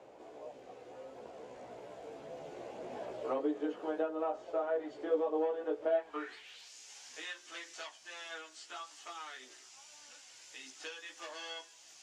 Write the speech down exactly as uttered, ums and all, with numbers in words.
Robin just coming down the last side, he's still got the one in the pen. Ian Flintoff there on stand five. He's turning for home.